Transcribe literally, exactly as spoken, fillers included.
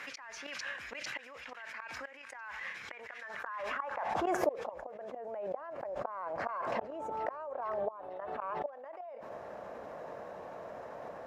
วิชาชีพวิทยุโทรทัศน์เพื่อที่จะเป็นกำลังใจให้กับที่สุดของคนบันเทิงในด้านต่างๆค่ะยี่สิบเก้ารางวัลนะคะส่วนณเดชน์